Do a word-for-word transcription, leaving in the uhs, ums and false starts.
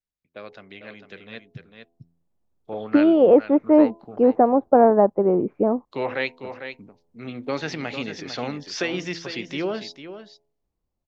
conectado también al internet, internet o una, sí, es ese Roku que usamos para la televisión. Correcto, correcto. Entonces imagínense, son seis dispositivos